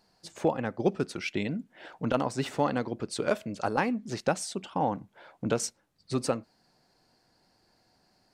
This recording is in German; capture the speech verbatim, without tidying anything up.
vor einer Gruppe zu stehen und dann auch sich vor einer Gruppe zu öffnen, allein sich das zu trauen und das sozusagen